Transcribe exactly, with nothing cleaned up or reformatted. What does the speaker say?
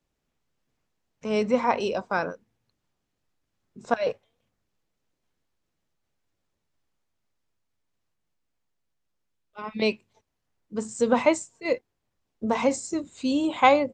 هي دي حقيقة فعلا. ف فاهمك. بس بحس بحس في حاجة